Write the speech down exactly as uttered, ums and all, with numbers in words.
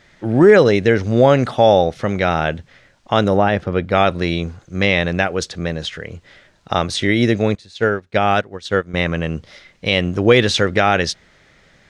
really, there's one call from God on the life of a godly man, and that was to ministry. Um, so you're either going to serve God or serve mammon, and and the way to serve God is